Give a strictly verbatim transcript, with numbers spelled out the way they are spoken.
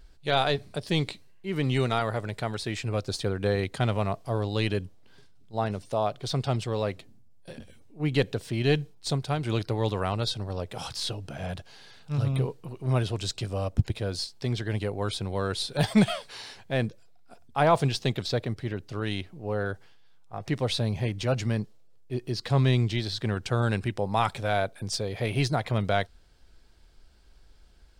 Yeah, I, I think even you and I were having a conversation about this the other day, kind of on a, a related line of thought, because sometimes we're like, we get defeated. Sometimes we look at the world around us and we're like, oh, it's so bad. Mm-hmm. Like, oh, we might as well just give up because things are going to get worse and worse. And, and I often just think of Second Peter three, where uh, people are saying, hey, judgment is coming, Jesus is going to return, and people mock that and say, hey, he's not coming back.